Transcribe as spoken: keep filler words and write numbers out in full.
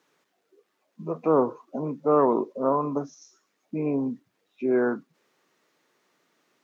The turf and gravel around the seam shared.